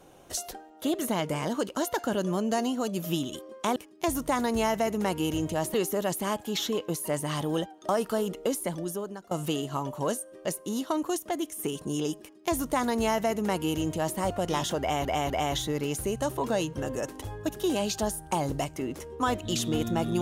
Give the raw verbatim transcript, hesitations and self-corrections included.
Képzeld el, hogy azt akarod mondani, hogy Vili. El, ezután a nyelved megérinti azt, először a szád kissé összezárul, ajkaid összehúzódnak a V hanghoz, az I hanghoz pedig szétnyílik. Ezután a nyelved megérinti a szájpadlásod er er első részét a fogaid mögött, hogy kiejtsd az L betűt, majd ismét megnyúl.